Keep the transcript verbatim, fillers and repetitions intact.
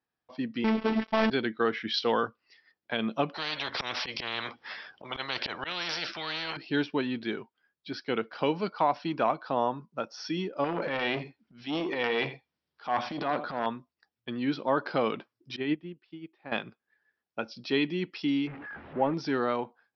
coffee bean that you find at a grocery store and upgrade your coffee game. I'm going to make it real easy for you. Here's what you do. Just go to cova coffee dot com. That's C O A V A coffee dot com and use our code J D P ten. That's J D P ten